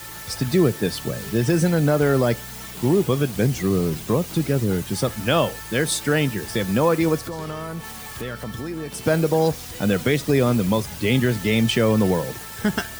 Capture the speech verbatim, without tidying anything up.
is to do it this way. This isn't another, like, group of adventurers brought together to something. No, they're strangers. They have no idea what's going on. They are completely expendable, and they're basically on the most dangerous game show in the world.